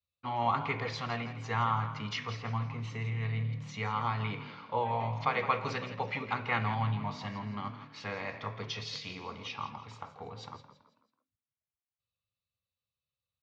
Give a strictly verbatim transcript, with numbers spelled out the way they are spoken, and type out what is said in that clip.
No, anche personalizzati, ci possiamo anche inserire le iniziali o fare qualcosa di un po' più anche anonimo se non se è troppo eccessivo, diciamo, questa cosa.